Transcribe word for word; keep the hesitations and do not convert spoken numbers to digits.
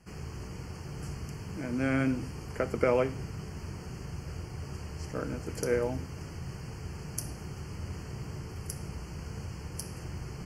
And then cut the belly, starting at the tail.